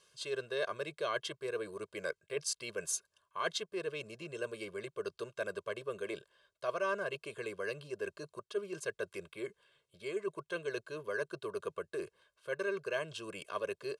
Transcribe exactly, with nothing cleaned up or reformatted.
சேர்ந்த அமெரிக்க ஆட்சிப்பேரவை உறுப்பினர் dead Stevens, ஆட்சிப்பேரவை நிதி நிலைமையை வெளிப்படுத்தும் தனது படிவங்களில் தவறான அறிக்கைகளை வழங்கியதற்கு குற்றவியல் சட்டத்தின் கீழ் ஏழு குற்றங்களுக்கு வழக்கு தொடுக்கப்பட்டு, பெடரல் கிராண்ட் ஜூரி அவருக்கு